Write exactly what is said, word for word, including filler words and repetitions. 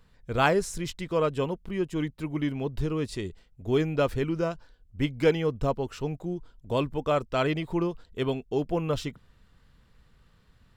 রায়ের সৃষ্টি করা জনপ্রিয় চরিত্রগুলির মধ্যে রয়েছে গোয়েন্দা ফেলুদা, বিজ্ঞানী অধ্যাপক শঙ্কু, গল্পকার তারিণী খুড়ো এবং ঔপন্যাসিক।